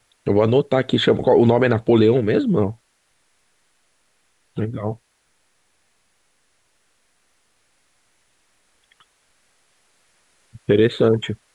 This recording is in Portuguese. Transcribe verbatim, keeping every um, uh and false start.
Eu vou anotar aqui, chama, qual- o nome é Napoleão mesmo? Não? Legal. Interessante.